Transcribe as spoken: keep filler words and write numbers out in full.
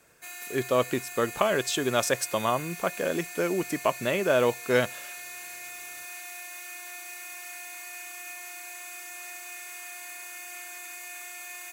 utav Pittsburgh Pirates tjugohundrasexton. Han tackade lite otippat nej där och eh,